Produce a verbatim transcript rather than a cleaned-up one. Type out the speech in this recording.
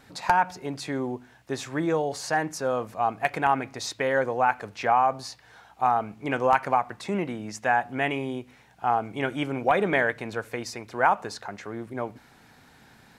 tapped into this real sense of um, economic despair, the lack of jobs, um, you know, the lack of opportunities that many, um, you know, even white Americans are facing throughout this country. You know,